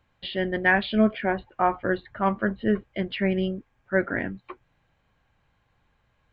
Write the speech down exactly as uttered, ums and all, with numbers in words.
the National Trust offers conferences and training programs.